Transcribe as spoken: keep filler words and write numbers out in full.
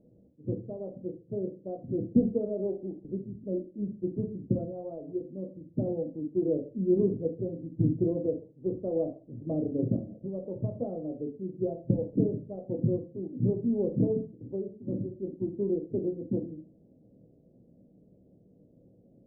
została przez C S K przez półtora roku wybitnej instytucji, która miała jednoczyć całą kulturę i różne kręgi kulturowe, została zmarnowana. Była to fatalna decyzja, bo C S K po prostu zrobiło coś z Wojewódzkim Ośrodkiem Kultury, czego nie powinno.